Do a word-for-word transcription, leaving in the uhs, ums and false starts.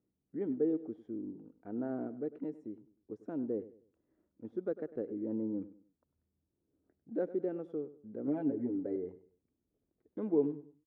Wiem bɛyɛ kusuu anaa bɛkɛse osiane dɛ nsu bɛkata ewia n'enyim. Dafidie no so dɛm ara na wiem bɛyɛ. Mbom